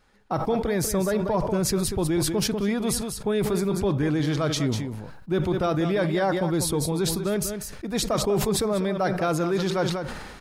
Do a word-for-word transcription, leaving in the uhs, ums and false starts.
A compreensão da importância dos poderes constituídos, com ênfase no poder legislativo. O deputado Eli Aguiar conversou com os estudantes e destacou o funcionamento da Casa Legislativa.